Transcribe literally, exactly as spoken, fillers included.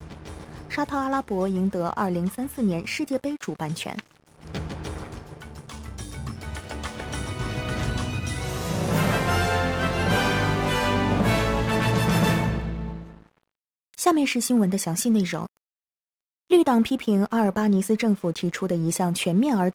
沙特阿拉伯赢得二零三四年世界杯主办权。下面是新闻的详细内容。绿党批评阿尔巴尼斯政府提出的一项全面而